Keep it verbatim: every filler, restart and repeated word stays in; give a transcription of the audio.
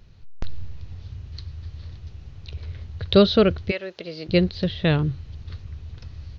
кто сорок первый президент сша